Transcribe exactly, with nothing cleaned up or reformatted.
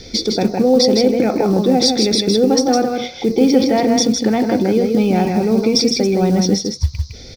tuberkuloos ja leepra olnud ühest küljest küll õõvastavad, kui teisalt äärmiselt kõnekad leiud meie arheoloogilisest leiuainesest.